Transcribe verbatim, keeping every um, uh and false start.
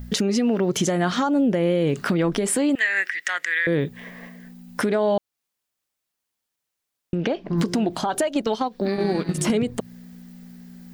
중심으로 디자인을 하는데 그럼 여기에 쓰이는 글자들을 그려 게 음. 보통 뭐 과제기도 하고 음. 재밌다.